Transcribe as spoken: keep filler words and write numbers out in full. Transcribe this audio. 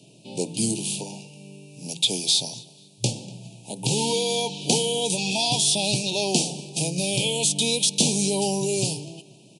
but beautiful. Let me tell you something. I grew up where the moss ain't low and the air sticks to your ribs.